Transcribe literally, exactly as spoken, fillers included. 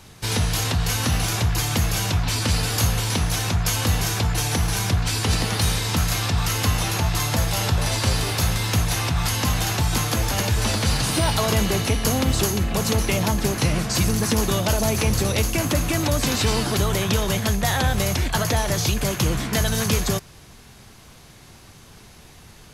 決闘賞持ち寄って反響点沈んだ衝動腹ばい幻聴越見鉄拳猛進症踊れよえ半ラーメンアバターら新体系斜めの幻聴